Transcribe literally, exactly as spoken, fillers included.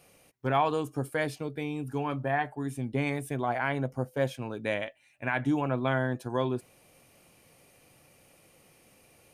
But all those professional things, going backwards and dancing, like I ain't a professional at that. And I do want to learn to roller